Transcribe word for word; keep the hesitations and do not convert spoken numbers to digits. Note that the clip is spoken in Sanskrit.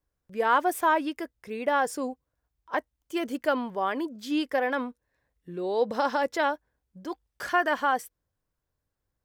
व्यावसायिकक्रीडासु अत्यधिकं वाणिज्यीकरणं, लोभः च दुःखदः अस्ति।